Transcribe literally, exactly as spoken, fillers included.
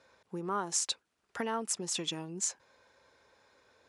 We must. Pronounce, Mister Jones.